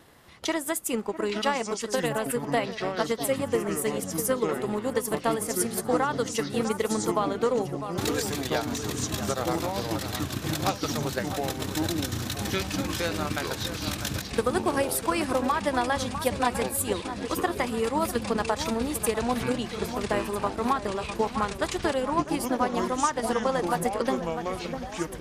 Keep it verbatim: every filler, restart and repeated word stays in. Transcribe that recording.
Через застінку проїжджає по чотири рази в день. Каже, це єдиний заїзд в село, тому люди зверталися в сільську раду, щоб їм відремонтували дорогу. До Великогаївської громади належить п'ятнадцять сіл. У стратегії розвитку на першому місці ремонт доріг, розповідає голова громади Олег Кохман. За чотири роки існування громади зробили двадцять один